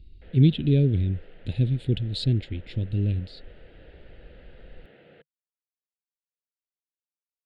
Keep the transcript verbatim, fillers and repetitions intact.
Immediately over him, the heavy foot of a sentry trod the leads.